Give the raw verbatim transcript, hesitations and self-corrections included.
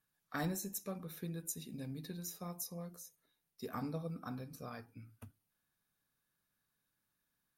Eine Sitzbank befindet sich in der Mitte des Fahrzeugs, die anderen an den Seiten.